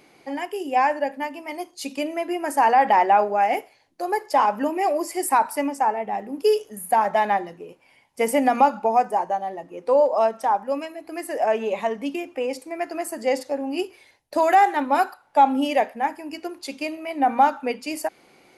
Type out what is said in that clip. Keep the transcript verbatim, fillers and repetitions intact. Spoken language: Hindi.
ना कि याद रखना कि मैंने चिकन में भी मसाला डाला हुआ है, तो मैं चावलों में उस हिसाब से मसाला डालूं कि ज्यादा ना लगे। जैसे नमक बहुत ज्यादा ना लगे, तो अ, चावलों में मैं तुम्हें स- अ, ये हल्दी के पेस्ट में मैं तुम्हें सजेस्ट करूंगी थोड़ा नमक कम ही रखना, क्योंकि तुम चिकन में नमक मिर्ची